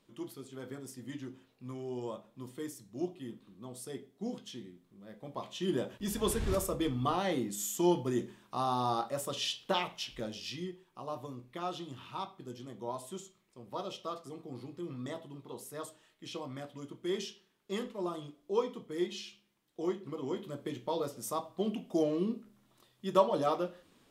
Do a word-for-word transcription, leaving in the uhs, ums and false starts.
YouTube, se você estiver vendo esse vídeo no, no Facebook, não sei, curte, né, compartilha. E se você quiser saber mais sobre ah, essas táticas de alavancagem rápida de negócios, são várias táticas, é um conjunto, tem um método, um processo que chama método oito P's. Entra lá em oito P's, oito, número oito, né, P de Paulo, S de Sapo ponto com e dá uma olhada.